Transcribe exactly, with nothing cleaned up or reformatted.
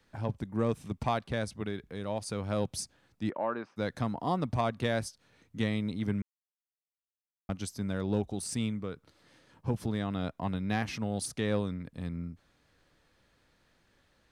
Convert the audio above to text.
help the growth of the podcast, but it, it also helps the artists that come on the podcast gain even more, not just in their local scene, but hopefully on a on a national scale and and